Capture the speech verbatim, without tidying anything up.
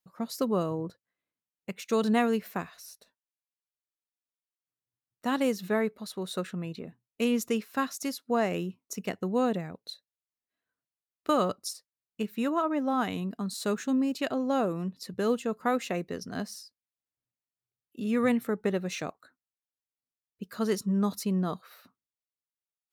across the world extraordinarily fast. That is very possible with social media. It is the fastest way to get the word out. But if you are relying on social media alone to build your crochet business, you're in for a bit of a shock because it's not enough.